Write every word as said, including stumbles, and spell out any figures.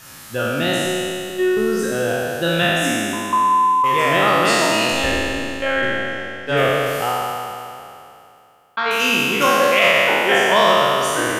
The Messi. Who's uh, the Messi? It's yeah, Messi. Messi. So, uh, I E, we don't care. It's all of us.